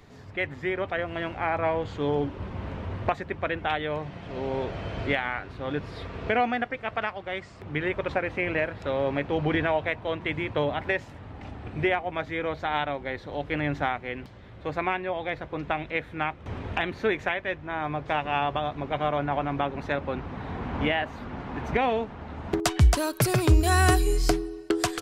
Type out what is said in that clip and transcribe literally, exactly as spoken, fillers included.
Skate zero tayo ngayong araw, so positive pa rin tayo. So yeah, so let's, pero may na-pick up pala ako guys. Bili ko to sa reseller, so may tubo din ako kahit konti dito. At least hindi ako ma-zero sa araw guys, so okay na yun sa akin. So samahan nyo ako guys sa puntang F N A C. I'm so excited na magkaka magkakaroon ako ng bagong cellphone. Yes, let's go! Talk to me nice,